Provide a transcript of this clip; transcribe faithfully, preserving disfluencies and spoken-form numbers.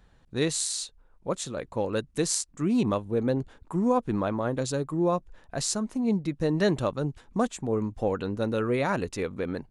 This, what shall I call it, this dream of women grew up in my mind as I grew up as something independent of and much more important than the reality of women.